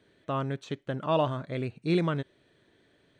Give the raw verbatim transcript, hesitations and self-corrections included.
Tämä on nyt sitten alha, eli ilmainen